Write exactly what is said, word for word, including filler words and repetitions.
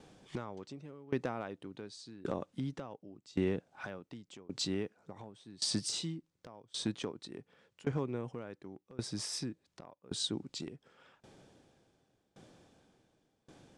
那我今天会为大家来读的是呃一到五节，还有第九节，然后是十七到十九节，最后呢会来读二十四到二十五节。